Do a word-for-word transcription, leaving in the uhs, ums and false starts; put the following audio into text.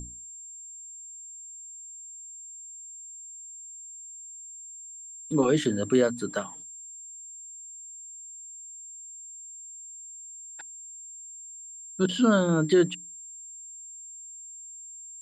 我会选择不要知道。不是啊，就